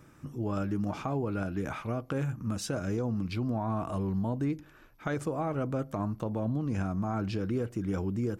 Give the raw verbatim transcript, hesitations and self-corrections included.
ولمحاولة لإحراقه مساء يوم الجمعة الماضي، حيث أعربت عن تضامنها مع الجالية اليهودية